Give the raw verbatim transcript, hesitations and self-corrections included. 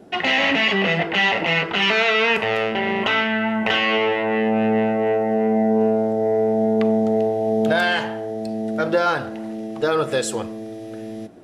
Nah, I'm done. Done with this one.